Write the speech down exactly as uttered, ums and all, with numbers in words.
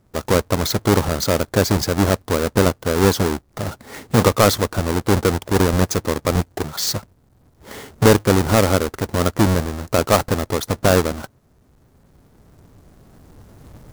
koettamassa turhaan saada käsinsä vihattua ja pelättyä jesuittaa, jonka kasvot hän oli tuntenut kurjan metsätorpan ikkunassa. Berkelin harharetket noina kymmenenä tai kahtenatoista päivänä